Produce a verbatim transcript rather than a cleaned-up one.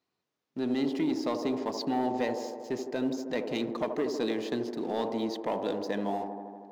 The ministry is sourcing for small V A S systems that can incorporate solutions to all these problems and more.